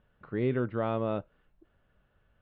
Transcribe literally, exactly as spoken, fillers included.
creator drama.